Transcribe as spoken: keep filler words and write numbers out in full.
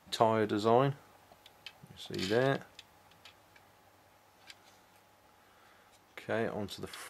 tyre design. You see there. Okay, onto the